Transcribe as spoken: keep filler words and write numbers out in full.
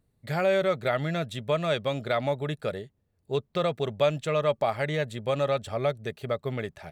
ମେଘାଳୟର ଗ୍ରାମୀଣ ଜୀବନ ଏବଂ ଗ୍ରାମଗୁଡ଼ିକରେ ଉତ୍ତର ପୂର୍ବାଞ୍ଚଳର ପାହାଡ଼ିଆ ଜୀବନର ଝଲକ ଦେଖିବାକୁ ମିଳିଥାଏ ।